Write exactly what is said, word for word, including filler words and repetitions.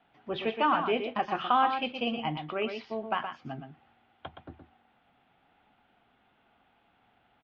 was regarded as a hard-hitting and graceful batsman.